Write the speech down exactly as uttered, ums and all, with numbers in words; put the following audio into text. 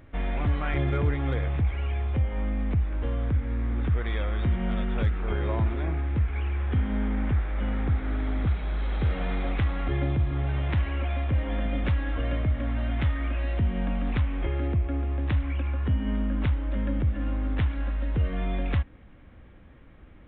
One main building left. This video isn't going to take very long now.